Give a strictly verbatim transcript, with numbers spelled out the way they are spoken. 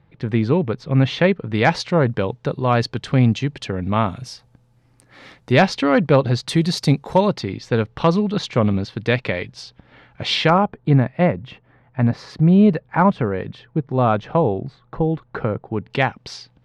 of these orbits on the shape of the asteroid belt that lies between Jupiter and Mars. The asteroid belt has two distinct qualities that have puzzled astronomers for decades: a sharp inner edge and a smeared outer edge with large holes called Kirkwood gaps.